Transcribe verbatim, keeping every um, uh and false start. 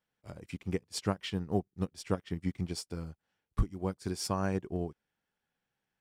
uh, if you can get distraction, or not distraction, if you can just uh, put your work to the side, or